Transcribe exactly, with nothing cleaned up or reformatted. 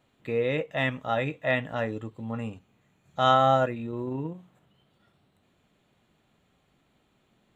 K M I N I Rukmini. Are you